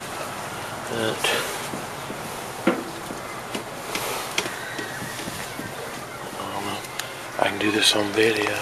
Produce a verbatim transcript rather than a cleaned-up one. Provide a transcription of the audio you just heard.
that I don't know. I can do this on video.